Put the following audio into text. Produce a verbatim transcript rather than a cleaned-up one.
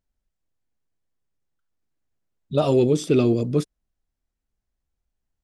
لا هو بص، لو هتبص